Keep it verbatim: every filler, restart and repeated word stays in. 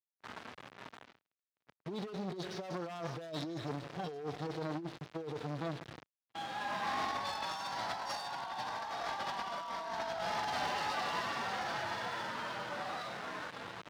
We didn't discover our values in polls within a week before the convention.